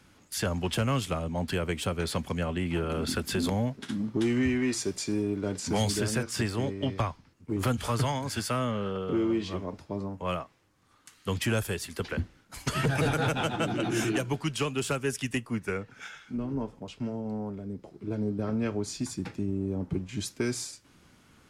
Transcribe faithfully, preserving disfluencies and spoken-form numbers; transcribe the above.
C'est un beau challenge, là, monter avec Chavez en première ligue euh, cette saison. Oui, oui, oui, c'est la saison Bon, c'est cette saison ou pas. Oui. vingt-trois ans, hein, c'est ça euh, Oui, oui, j'ai vingt-trois ans. Voilà. Donc tu l'as fait, s'il te plaît. Il y a beaucoup de gens de Chavez qui t'écoutent. Hein. Non, non, franchement, l'année l'année dernière aussi, c'était un peu de justesse.